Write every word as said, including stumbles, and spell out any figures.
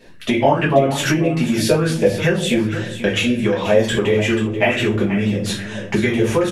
the on-demand streaming T V service that helps you achieve your highest potential at your convenience. To get your first